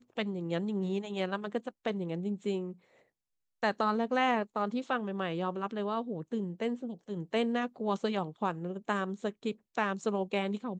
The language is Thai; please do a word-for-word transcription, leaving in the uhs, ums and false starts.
เป็นอย่างนั้นอย่างนี้อะไรเงี้ยแล้วมันก็จะเป็นอย่างนั้นจริงๆแต่ตอนแรกๆตอนที่ฟังใหม่ๆยอมรับเลยว่าโหตื่นเต้นสนุกตื่นเต้นน่ากลัวสยองขวัญตามสคริปต์ตามสโลแกนที่เขา